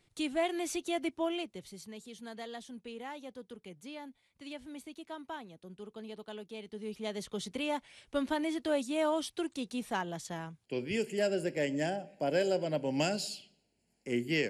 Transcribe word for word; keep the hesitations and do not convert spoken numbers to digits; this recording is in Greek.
Κυβέρνηση και αντιπολίτευση συνεχίζουν να ανταλλάσσουν πυρά για το Τουρκετζίαν, τη διαφημιστική καμπάνια των Τούρκων για το καλοκαίρι του δύο χιλιάδες είκοσι τρία, που εμφανίζει το Αιγαίο ως τουρκική θάλασσα. Το δύο χιλιάδες δεκαεννιά παρέλαβαν από εμάς Αιγαίο.